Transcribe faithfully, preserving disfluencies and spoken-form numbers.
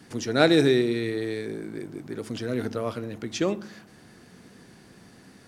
Funcionarios de, de, de los funcionarios que trabajan en inspección